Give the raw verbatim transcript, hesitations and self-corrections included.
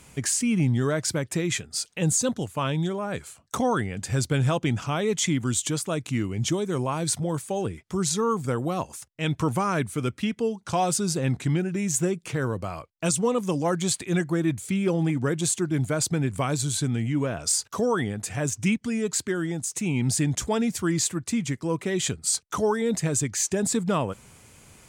exceeding your expectations, and simplifying your life. Corient has been helping high achievers just like you enjoy their lives more fully, preserve their wealth, and provide for the people, causes, and communities they care about. As one of the largest integrated fee-only registered investment advisors in the U S, Corient has deeply experienced teams in twenty-three strategic locations. Corient has extensive knowledge.